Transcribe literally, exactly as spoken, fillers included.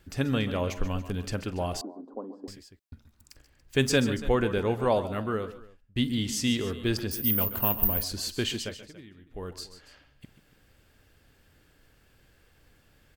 ten million dollars per month in attempted losses in twenty sixteen. FinCEN reported that overall the number of B E C or business email compromise suspicious activity reports